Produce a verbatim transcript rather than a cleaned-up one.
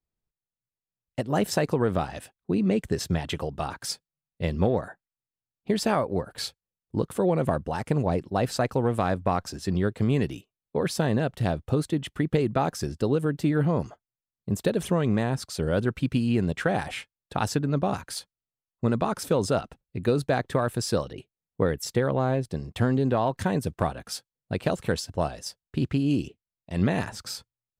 At Lifecycle Revive, we make this magical box and more. Here's how it works. Look for one of our black and white Lifecycle Revive boxes in your community, or sign up to have postage prepaid boxes delivered to your home. Instead of throwing masks or other P P E in the trash, toss it in the box. When a box fills up, it goes back to our facility, where it's sterilized and turned into all kinds of products, like healthcare supplies, P P E, and masks.